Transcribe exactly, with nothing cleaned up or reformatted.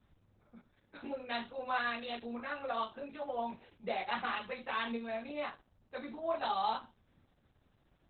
มึงนัดกูมาเนี่ยกูนั่งรอครึ่งชั่วโมงแดกอาหารไปจานหนึ่งแล้วเนี่ยจะไปพูดเหรอ